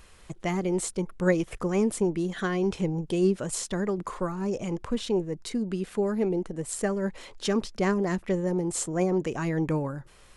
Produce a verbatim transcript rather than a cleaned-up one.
At that instant, Braith, glancing behind him, gave a startled cry and, pushing the two before him into the cellar, jumped down after them and slammed the iron door.